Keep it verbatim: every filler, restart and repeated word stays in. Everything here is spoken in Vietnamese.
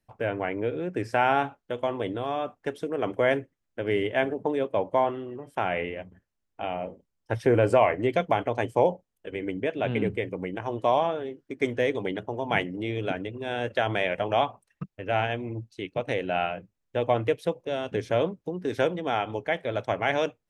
từ ngoại ngữ từ xa cho con mình nó tiếp xúc, nó làm quen. Tại vì em cũng không yêu cầu con nó phải à, thật sự là giỏi như các bạn trong thành phố, tại vì mình biết là cái điều Ừ. kiện của mình nó không có, cái kinh tế của mình nó không có mạnh như là những ờ, cha mẹ ở trong đó. Thành ra em chỉ có thể là cho con tiếp xúc ờ, từ sớm, cũng từ sớm nhưng mà một cách gọi là thoải mái hơn.